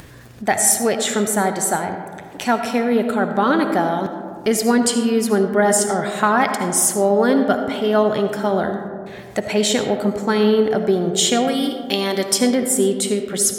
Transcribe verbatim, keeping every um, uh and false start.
that switch from side to side. Calcarea carbonica is one to use when breasts are hot and swollen but pale in color. The patient will complain of being chilly and a tendency to perspire.